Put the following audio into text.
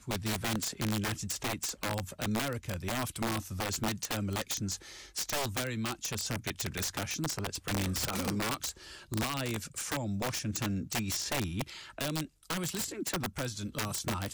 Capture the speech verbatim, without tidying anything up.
with the events in the United States of America. The aftermath of those midterm elections still very much a subject of discussion, so let's bring in Simon Marks, live from Washington, D C. Um, I was listening to the President last night,